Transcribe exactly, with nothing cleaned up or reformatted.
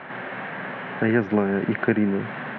а я злая и карина